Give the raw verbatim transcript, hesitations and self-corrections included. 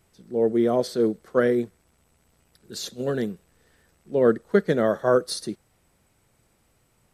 Lord, we also pray this morning, Lord, quicken our hearts to